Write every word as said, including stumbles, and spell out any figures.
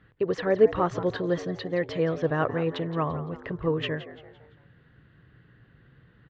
It was hardly possible to listen to their tales of outrage and wrong with composure.